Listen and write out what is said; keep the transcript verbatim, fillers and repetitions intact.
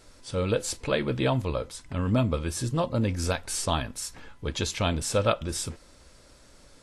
So let's play with the envelopes. And remember, this is not an exact science. We're just trying to set up this